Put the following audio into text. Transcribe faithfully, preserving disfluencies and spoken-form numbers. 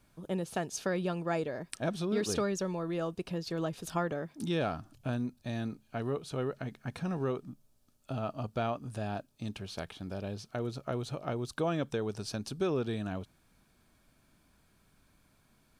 in a sense, for a young writer. Absolutely. Your stories are more real because your life is harder. Yeah. And and I wrote, so I, I, I kind of wrote uh, about that intersection, that as I was, I was, I was going up there with a sensibility, and I was